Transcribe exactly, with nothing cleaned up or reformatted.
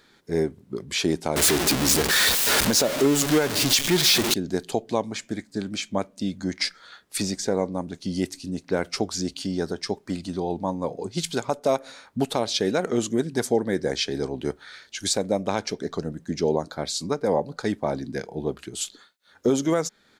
bir şeyi tarif etti bize. Mesela özgüven hiçbir şekilde toplanmış, biriktirilmiş maddi güç, fiziksel anlamdaki yetkinlikler, çok zeki ya da çok bilgili olmanla hiçbir, hatta bu tarz şeyler özgüveni deforme eden şeyler oluyor. Çünkü senden daha çok ekonomik gücü olan karşısında devamlı kayıp halinde olabiliyorsun. Özgüven